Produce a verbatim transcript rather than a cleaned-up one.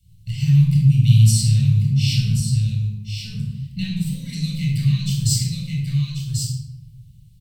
How can we be so sure? So sure. Now, before we look at God's look at God's